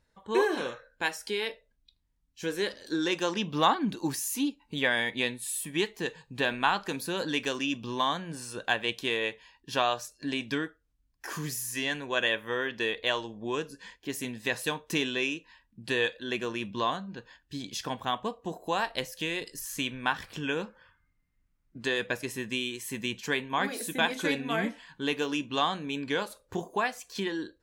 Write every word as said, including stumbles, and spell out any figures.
Pas, euh. parce que, je veux dire, Legally Blonde aussi, il y, y a une suite de marde comme ça, Legally Blondes, avec, euh, genre, les deux cousines, whatever, de Elle Woods, que c'est une version télé de Legally Blonde, puis je comprends pas pourquoi est-ce que ces marques-là, de parce que c'est des c'est des trademarks oui, super connus, Legally Blonde, Mean Girls, pourquoi est-ce qu'ils